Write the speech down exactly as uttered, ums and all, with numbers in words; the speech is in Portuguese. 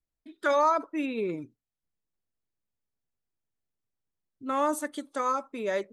Top! Nossa, que top! Aí